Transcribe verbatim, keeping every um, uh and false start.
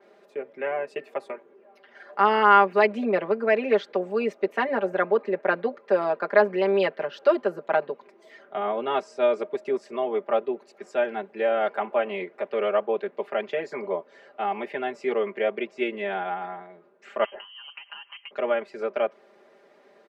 для сети «Фасоль». А, Владимир, вы говорили, что вы специально разработали продукт как раз для метро. Что это за продукт? А, у нас а, запустился новый продукт специально для компаний, которые работают по франчайзингу. А, мы финансируем приобретение, а, фран... покрываем все затраты